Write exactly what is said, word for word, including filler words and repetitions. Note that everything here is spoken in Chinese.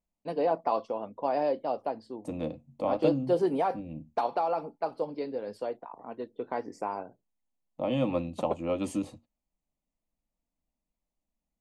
那个要倒球很快，要要有战术，真的，对啊，就就是你要倒到让、嗯、让中间的人摔倒，然后就就开始杀了。啊，因为我们小学校就是